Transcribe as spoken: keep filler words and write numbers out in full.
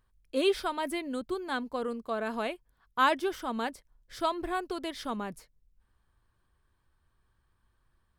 এই সমাজের নতুন নামকরণ করা হয় আর্য সমাজ সম্ভ্রান্তদের সমাজ।